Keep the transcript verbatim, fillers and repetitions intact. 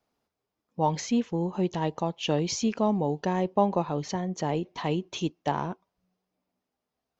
黃師傅去大角嘴詩歌舞街幫個後生仔睇跌打